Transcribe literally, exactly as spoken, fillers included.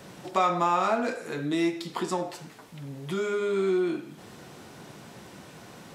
Pas mal, mais qui présente deux